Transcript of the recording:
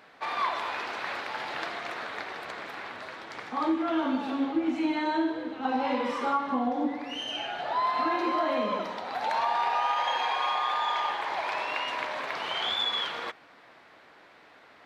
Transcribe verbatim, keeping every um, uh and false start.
On drums from Louisiana, by way of Stockholm, Randy Blade.